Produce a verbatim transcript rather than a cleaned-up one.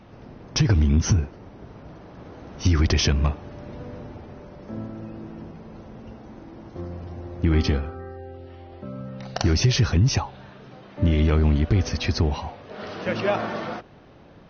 这个名字意味着什么？意味着有些事很小，你也要用一辈子去做好。小徐，